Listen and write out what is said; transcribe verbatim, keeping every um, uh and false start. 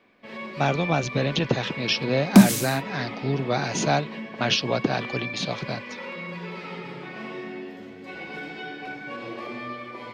مردم از برنج تخمیر شده، ارزن، انگور و عسل مشروبات الکلی می‌ساختند.